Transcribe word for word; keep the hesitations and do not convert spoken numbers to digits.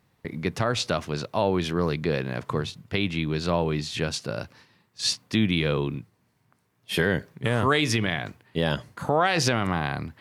guitar stuff was always really good. And, of course, Pagey was always just a studio... Sure. Yeah. Crazy man. Yeah. Crazy man.